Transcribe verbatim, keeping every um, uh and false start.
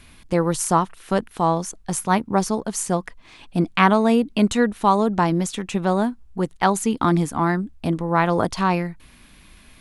There were soft footfalls, a slight rustle of silk, and Adelaide entered, followed by Mister Travilla, with Elsie on his arm, in bridal attire.